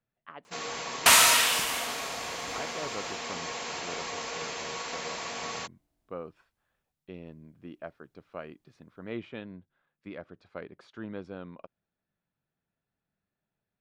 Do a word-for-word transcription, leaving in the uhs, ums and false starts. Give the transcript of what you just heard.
add some. I thought about this from a political standpoint, um, both in the effort to fight disinformation, the effort to fight extremism.